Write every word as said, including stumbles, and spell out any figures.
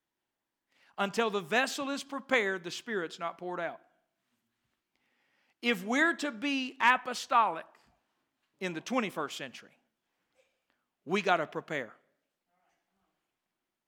Until the vessel is prepared, the Spirit's not poured out. If we're to be apostolic in the twenty-first century, we got to prepare.